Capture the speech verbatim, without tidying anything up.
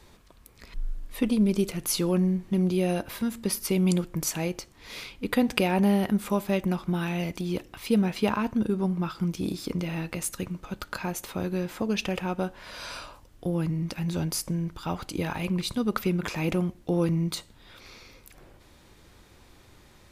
Für die Meditation nimm dir fünf bis zehn Minuten Zeit. Ihr könnt gerne im Vorfeld nochmal die vier mal vier Atemübung machen, die ich in der gestrigen Podcast-Folge vorgestellt habe. Und ansonsten braucht ihr eigentlich nur bequeme Kleidung und